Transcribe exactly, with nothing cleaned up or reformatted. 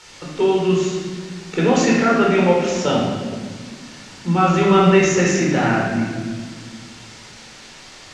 A todos que não se trata de uma opção, mas de uma necessidade.